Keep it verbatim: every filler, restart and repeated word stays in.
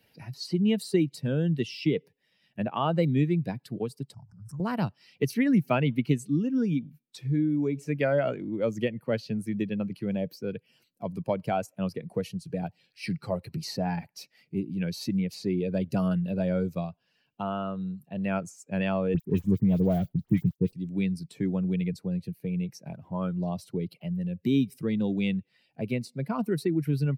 have Sydney F C turned the ship, and are they moving back towards the top of the ladder? It's really funny because literally two weeks ago, I was getting questions. We did another Q and A episode of the podcast, and I was getting questions about, should Corica be sacked? You know, Sydney F C, are they done? Are they over? Um, and now it's and now it's looking the other way after two consecutive wins, a two one win against Wellington Phoenix at home last week, and then a big three nil win against Macarthur F C, which was an